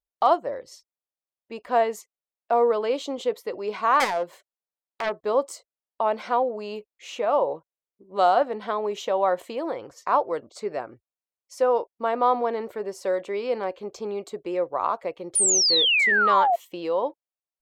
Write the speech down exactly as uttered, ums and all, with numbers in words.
others, because our relationships that we have are built on how we show love and how we show our feelings outward to them. So my mom went in for the surgery, and I continued to be a rock. I continued to, to not feel